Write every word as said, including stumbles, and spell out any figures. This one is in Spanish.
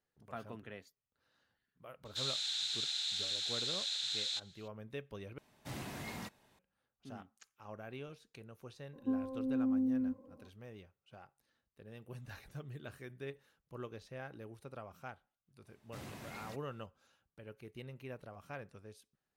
Falcon Crest. Por ejemplo, tú, yo recuerdo que antiguamente podías ver, o sea, mm. a horarios que no fuesen las dos de la mañana a tres media. O sea, tened en cuenta que también la gente, por lo que sea, le gusta trabajar. Entonces, bueno, a algunos no, pero que tienen que ir a trabajar. Entonces,